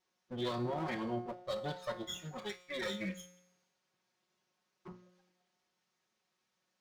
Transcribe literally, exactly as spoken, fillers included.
Premièrement, et on n'en voit pas deux traductions avec P. Aius.